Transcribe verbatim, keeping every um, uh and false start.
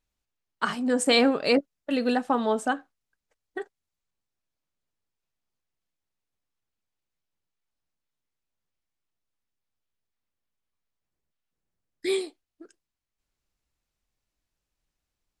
Ay, no sé, es, es película famosa.